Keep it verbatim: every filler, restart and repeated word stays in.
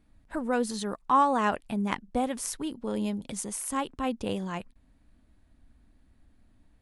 Her roses are all out, and that bed of Sweet William is a sight by daylight.